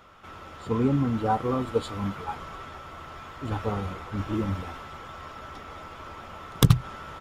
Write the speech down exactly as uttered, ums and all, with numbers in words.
Solien menjar-les de segon plat, ja que complien bé.